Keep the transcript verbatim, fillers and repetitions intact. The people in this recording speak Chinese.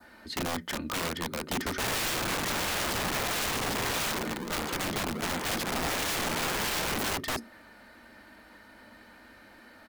现在整个这个地质水平，这